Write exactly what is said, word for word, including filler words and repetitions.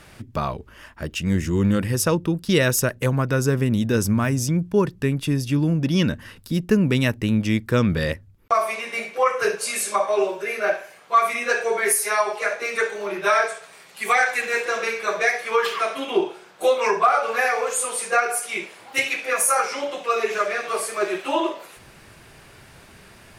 Ratinho Júnior ressaltou que essa é uma das avenidas mais importantes de Londrina, que também atende Cambé. Uma avenida importantíssima para Londrina, uma avenida comercial que atende a comunidade, que vai atender também Cambé, que hoje está tudo conurbado, né? Hoje são cidades que tem que pensar junto o planejamento acima de tudo.